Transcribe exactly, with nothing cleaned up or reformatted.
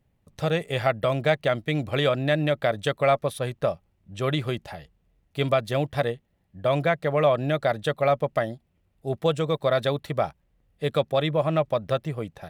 ଥରେ ଏହା ଡଙ୍ଗା କ୍ୟାମ୍ପିଂ ଭଳି ଅନ୍ୟାନ୍ୟ କାର୍ଯ୍ୟକଳାପ ସହିତ ଯୋଡ଼ି ହୋଇଥାଏ କିମ୍ବା ଯେଉଁଠାରେ ଡଙ୍ଗା କେବଳ ଅନ୍ୟ କାର୍ଯ୍ୟକଳାପ ପାଇଁ ଉପଯୋଗ କରାଯାଉଥିବା ଏକ ପରିବହନ ପଦ୍ଧତି ହୋଇଥାଏ ।